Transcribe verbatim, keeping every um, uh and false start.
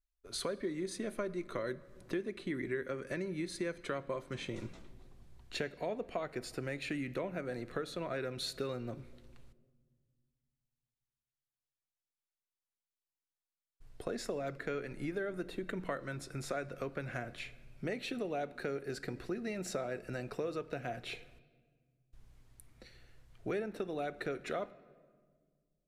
Swipe your U C F I D card through the key reader of any U C F drop-off machine. Check all the pockets to make sure you don't have any personal items still in them. Place the lab coat in either of the two compartments inside the open hatch. Make sure the lab coat is completely inside and then close up the hatch. Wait until the lab coat drops.